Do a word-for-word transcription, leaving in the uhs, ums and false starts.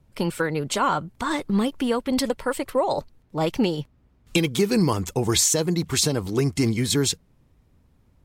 Looking for a new job, but might be open to the perfect role, like me. In a given month, over seventy percent of LinkedIn users